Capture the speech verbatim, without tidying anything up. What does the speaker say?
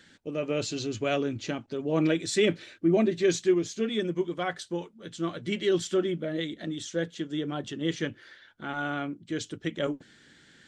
other verses as well in chapter one. Like I say, we want to just do a study in the book of Acts, but it's not a detailed study by any stretch of the imagination, um, just to pick out